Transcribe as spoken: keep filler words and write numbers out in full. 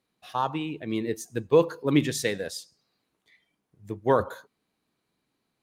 hobby. I mean, it's the book. Let me just say this. The work